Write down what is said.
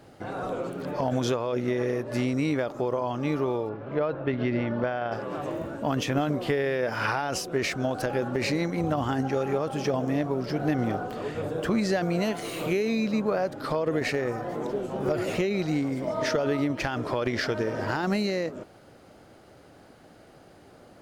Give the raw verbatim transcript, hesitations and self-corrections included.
آموزه‌های دینی و قرآنی رو یاد بگیریم و آنچنان که هست بهش معتقد بشیم، این ناهنجاری‌ها تو جامعه به وجود نمیاد. توی زمینه خیلی باید کار بشه و خیلی شاید بگیم کمکاری شده. همه